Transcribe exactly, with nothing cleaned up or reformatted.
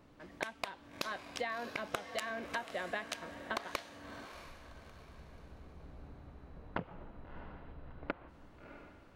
Up, up, up, down, up, up, down, up, down, back, up, up, up.